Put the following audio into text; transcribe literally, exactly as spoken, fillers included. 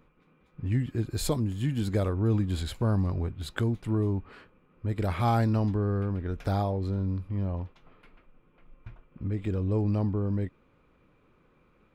You, it's something you just got to really just experiment with. Just go through, make it a high number, make it a thousand, you know, make it a low number, make